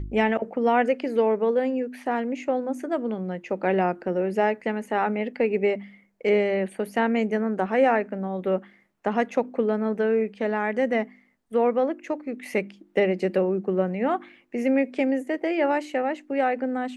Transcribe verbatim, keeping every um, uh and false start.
Yani, okullardaki zorbalığın yükselmiş olması da bununla çok alakalı. Özellikle mesela Amerika gibi, eee, sosyal medyanın daha yaygın olduğu, daha çok kullanıldığı ülkelerde de zorbalık çok yüksek derecede uygulanıyor. Bizim ülkemizde de yavaş yavaş bu yaygınlaş